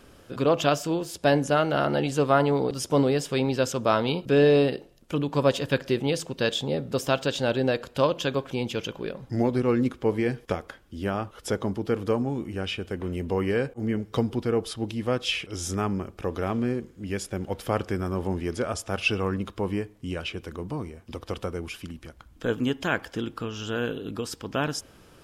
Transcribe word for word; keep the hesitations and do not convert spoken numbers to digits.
Gro czasu spędza na analizowaniu, dysponuje swoimi zasobami, by produkować efektywnie, skutecznie, dostarczać na rynek to, czego klienci oczekują. Młody rolnik powie tak, ja chcę komputer w domu, ja się tego nie boję, umiem komputer obsługiwać, znam programy, jestem otwarty na nową wiedzę, a starszy rolnik powie, ja się tego boję. Doktor Tadeusz Filipiak. Pewnie tak, tylko że gospodarstwo